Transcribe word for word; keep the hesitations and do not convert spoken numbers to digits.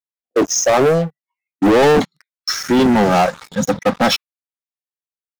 His son, Yul Tremurat, is a professional